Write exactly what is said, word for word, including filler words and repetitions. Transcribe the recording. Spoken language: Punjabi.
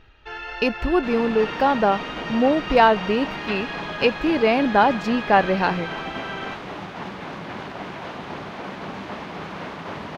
ਇੱਥੋਂ ਦਿਓ ਲੋਕਾਂ ਦਾ ਮੋਹ ਪਿਆਰ ਦੇਖ ਕੇ ਇੱਥੇ ਰਹਿਣ ਦਾ ਜੀਅ ਕਰ ਰਿਹਾ ਹੈ।